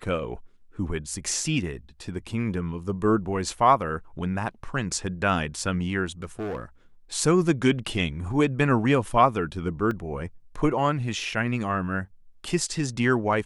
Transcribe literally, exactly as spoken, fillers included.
Co., who had succeeded to the kingdom of the bird boy's father when that prince had died some years before. So the good king, who had been a real father to the bird boy, put on his shining armor, kissed his dear wife